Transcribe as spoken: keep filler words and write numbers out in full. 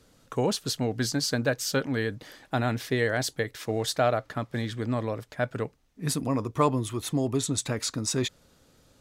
course for small business, and that's certainly a, an unfair aspect for startup companies with not a lot of capital. Isn't one of the problems with small business tax concessions